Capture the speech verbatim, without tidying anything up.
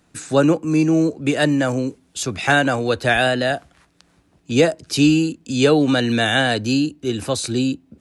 ونؤمن بأنه سبحانه وتعالى يأتي يوم المعاد للفصل